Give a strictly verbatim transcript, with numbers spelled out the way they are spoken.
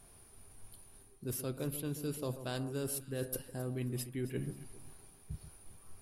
The circumstances of Banzer's death have been disputed.